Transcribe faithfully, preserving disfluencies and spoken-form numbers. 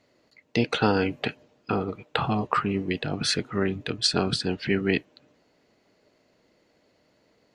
They climbed a tall crane without securing themselves and fell with.